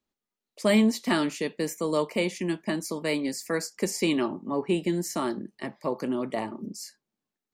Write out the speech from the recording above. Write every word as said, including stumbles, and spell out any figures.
Plains Township is the location of Pennsylvania's first casino, Mohegan Sun, at Pocono Downs.